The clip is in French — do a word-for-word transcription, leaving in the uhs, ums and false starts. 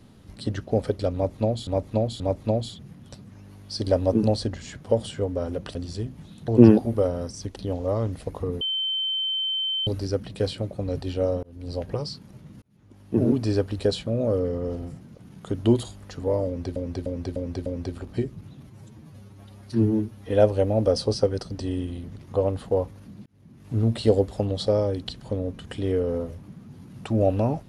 qui est du coup en fait la maintenance, maintenance, maintenance. C'est de la maintenance et du support sur bah, l'appli. Pour mm. du coup, bah, ces clients-là, une fois que pour des applications qu'on a déjà mises en place, mm. ou des applications euh, que d'autres, tu vois, ont, dé ont, dé ont, dé ont, dé ont développées. Mm. Et là, vraiment, bah, soit ça va être des, encore une fois, nous qui reprenons ça et qui prenons toutes les, euh, tout en main,